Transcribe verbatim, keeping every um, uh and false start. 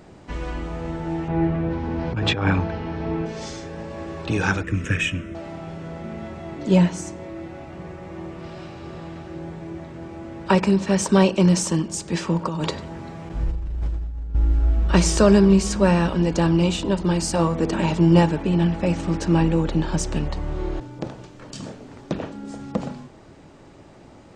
My child, do you have a confession? Yes. I confess my innocence before God. I solemnly swear on the damnation of my soul that I have never been unfaithful to my Lord and husband.